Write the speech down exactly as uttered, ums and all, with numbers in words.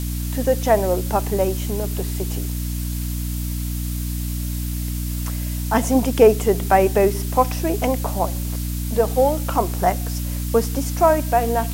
to the general population of the city. As indicated by both pottery and coins, the whole complex was destroyed by natural